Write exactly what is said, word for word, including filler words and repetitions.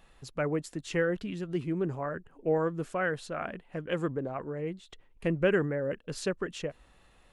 by which the charities of the human heart or of the fireside have ever been outraged, can better merit a separate chapter.